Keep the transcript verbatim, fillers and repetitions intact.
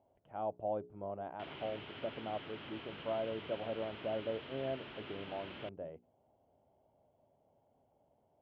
Cal Poly Pomona at home to set them out this weekend Friday, doubleheader on Saturday, and a game on Sunday.